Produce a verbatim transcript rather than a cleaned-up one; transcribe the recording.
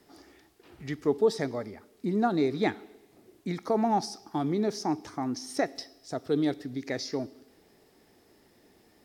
du propos senghorien. Il n'en est rien. Il commence en mille neuf cent trente-sept sa première publication